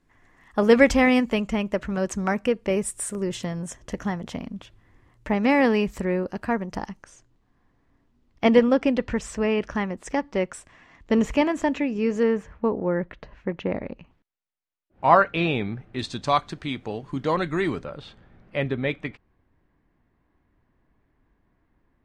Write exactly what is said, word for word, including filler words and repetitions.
a libertarian think tank that promotes market-based solutions to climate change, primarily through a carbon tax. And in looking to persuade climate skeptics, the Niskanen Center uses what worked for Jerry. Our aim is to talk to people who don't agree with us and to make the